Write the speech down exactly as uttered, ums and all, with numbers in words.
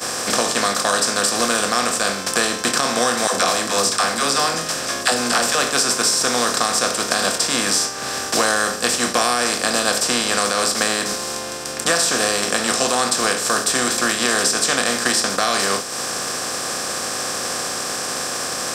and Pokemon cards, and there's a limited amount of them, they become more and more valuable as time goes on. And I feel like this is the similar concept with N F Ts, where if you buy an N F T, you know, that was made yesterday, and you hold on to it for two, three years, it's going to increase in value.